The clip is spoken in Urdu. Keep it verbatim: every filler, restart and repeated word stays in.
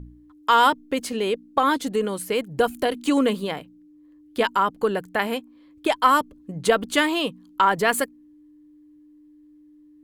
آپ پچھلے پانچ دنوں سے دفتر کیوں نہیں آئے؟ کیا آپ کو لگتا ہے کہ آپ جب چاہیں آ جا سکتے